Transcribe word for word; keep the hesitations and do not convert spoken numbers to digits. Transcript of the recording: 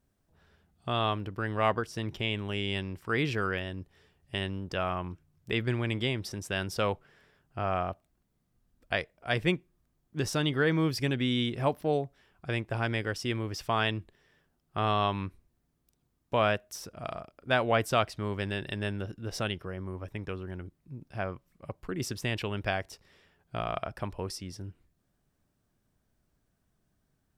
um, to bring Robertson, Canely, and Frazier in, and um, they've been winning games since then. So uh, I I think the Sonny Gray move is going to be helpful. I think the Jaime Garcia move is fine. Um, but uh, that White Sox move and then and then the, the Sonny Gray move, I think those are going to have a pretty substantial impact uh, come postseason.